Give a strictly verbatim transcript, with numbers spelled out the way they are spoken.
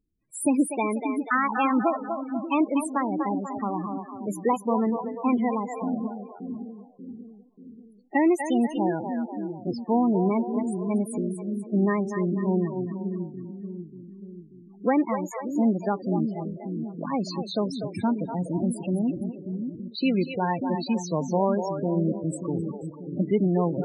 Since then, I am hooked and inspired by this poem, this black woman and her life story. Ernestine Carroll was born in Memphis, Tennessee in nineteen oh nine. When asked in the documentary why she chose the trumpet as an instrument, she replied that she saw boys playing it in school and didn't know what